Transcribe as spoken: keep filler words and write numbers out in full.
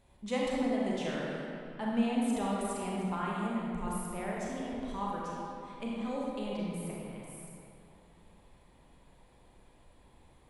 Gentlemen of the jury, a man's dog stands by him in prosperity and poverty, in health and in sickness.